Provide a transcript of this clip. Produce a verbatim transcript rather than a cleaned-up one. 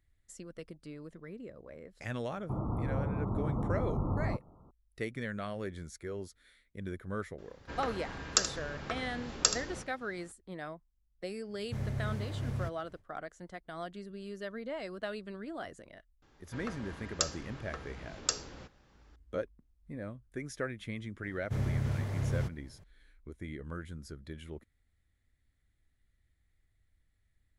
see what they could do with radio waves. And a lot of them, you know, ended up going pro. Right. Taking their knowledge and skills into the commercial world. Oh, yeah, for sure. And their discoveries, you know, they laid the foundation for a lot of the products and technologies we use every day without even realizing it. It's amazing to think about the impact they had. But, you know, things started changing pretty rapidly in the nineteen seventies with the emergence of digital